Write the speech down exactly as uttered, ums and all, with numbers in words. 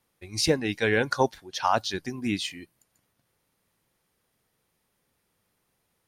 林县的一个人口普查指定地区。